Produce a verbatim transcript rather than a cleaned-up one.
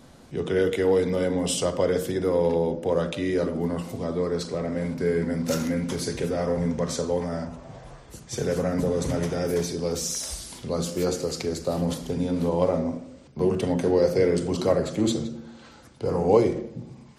Yo creo que hoy no hemos aparecido por aquí. Algunos jugadores claramente mentalmente se quedaron en Barcelona celebrando las Navidades y las, las fiestas que estamos teniendo ahora, ¿no? Lo último que voy a hacer es buscar excusas. Pero hoy